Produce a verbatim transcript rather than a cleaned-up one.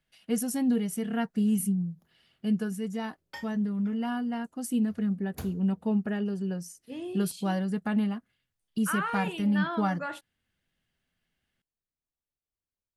Eso se endurece rapidísimo. Entonces ya cuando uno la, la cocina, por ejemplo aquí, uno compra los, los, los Ixi. cuadros de panela y se Ai, parten en não, não cuartos. gosto